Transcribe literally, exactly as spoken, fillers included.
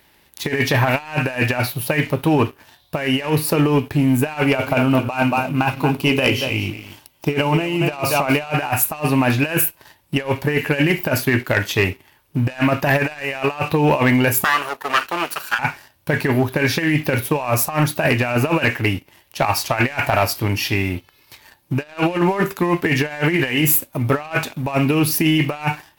چیرې چې هغه د جاسوسۍ په تور په یو سلو پنځه اویا کلونو باندې محکوم کېدی شي. تېره اونۍ د استرالیا د استازو مجلس یو پرېکړه لیک تصویب کړ چې د متحده ایالاتو او انګلستان حکومتونو څخه پکې غوښتل شوي تر څو اسانج ته اجازه ورکړي چې استرالیا ته راستون شي. د وولورث ګروپ اجرایوي رئیس براټ باندوسي به